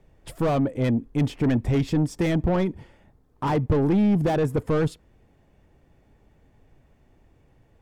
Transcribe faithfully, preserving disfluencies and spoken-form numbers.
from an instrumentation standpoint. I believe that is the first